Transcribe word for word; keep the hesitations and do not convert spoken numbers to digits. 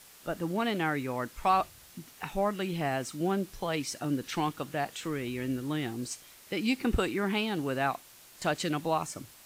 but the one in our yard pro hardly has one place on the trunk of that tree or in the limbs that you can put your hand without touching a blossom.